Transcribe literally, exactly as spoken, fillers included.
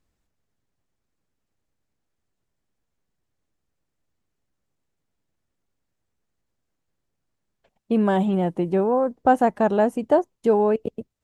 Imagínate, yo para sacar las citas, yo voy.